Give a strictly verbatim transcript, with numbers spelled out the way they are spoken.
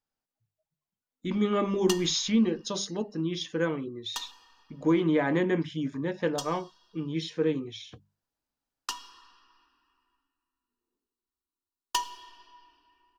Imi amur wis sin d tasleḍt n yisefra-ines, deg wayen yeɛnan amek yebna talɣa n yisefra-ines.